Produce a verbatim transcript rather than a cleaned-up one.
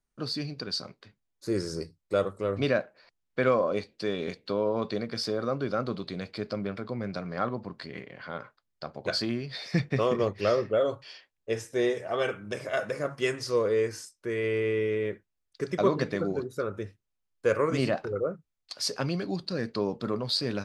pero sí es interesante. Sí, sí, sí, claro, claro. Mira, pero este, esto tiene que ser dando y dando. Tú tienes que también recomendarme algo porque, ajá, tampoco Ya. así. No, no, claro, claro. Este, a ver, deja, deja, pienso, este, ¿qué tipo de Algo que te películas te guste. gustan a ti? Terror dijiste, Mira, ¿verdad? se- a mí me gusta de todo, pero no sé, las